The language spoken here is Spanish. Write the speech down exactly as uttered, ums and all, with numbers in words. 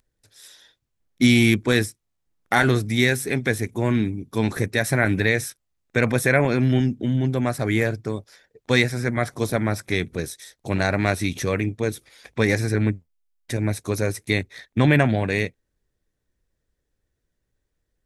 Y pues a los diez empecé con, con G T A San Andrés, pero pues era un, mun- un mundo más abierto, podías hacer más cosas más que pues con armas y shoring, pues podías hacer mu- muchas más cosas que no me enamoré